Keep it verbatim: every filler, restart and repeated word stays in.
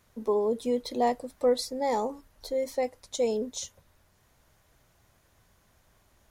Bull due to lack of personnel to effect change.